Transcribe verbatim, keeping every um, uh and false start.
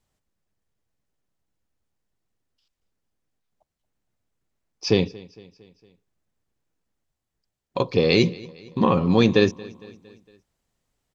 Sí, ok. Muy, muy interesante.